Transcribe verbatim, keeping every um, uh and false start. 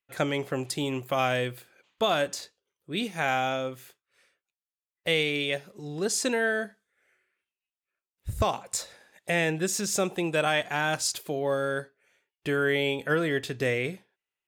coming from Team five, but we have a listener thought. And this is something that I asked for during earlier today